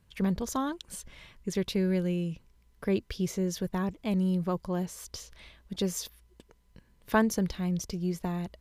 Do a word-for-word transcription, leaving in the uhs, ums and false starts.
instrumental songs. These are two really great pieces without any vocalists, which is fun sometimes to use that